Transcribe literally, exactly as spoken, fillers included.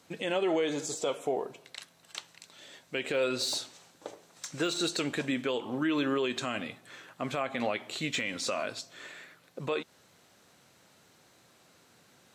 In other ways, it's a step forward, because this system could be built really, really tiny. I'm talking like keychain sized. But